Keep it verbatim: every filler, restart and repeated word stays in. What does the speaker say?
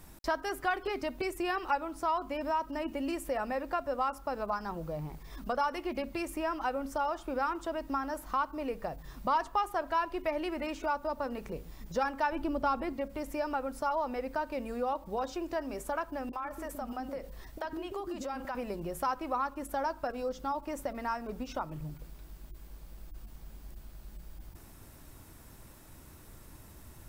छत्तीसगढ़ के deputy CM Arun Sao देर रात नई दिल्ली से अमेरिका प्रवास पर रवाना हो गए हैं। बता दें कि डिप्टी सीएम अरुण साव श्री रामचरितमानस हाथ में लेकर भाजपा सरकार की पहली विदेश यात्रा पर निकले। जानकारी के मुताबिक deputy CM Arun Sao America के न्यूयॉर्क, वॉशिंगटन में सड़क निर्माण से संबंधित तकनीकों की जानकारी लेंगे। साथ ही वहां की सड़क परियोजनाओं के सेमिनार में भी शामिल होंगे।